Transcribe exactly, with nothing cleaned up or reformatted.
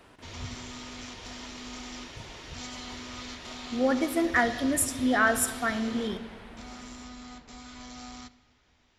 What is an alchemist? He asked finally.